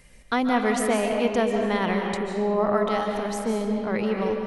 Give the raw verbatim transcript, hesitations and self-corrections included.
I never say it doesn't matter to war or death or sin or evil.